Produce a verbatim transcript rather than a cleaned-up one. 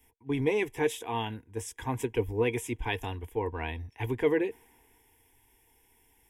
we may have touched on this concept of legacy Python before, Brian. Have we covered it?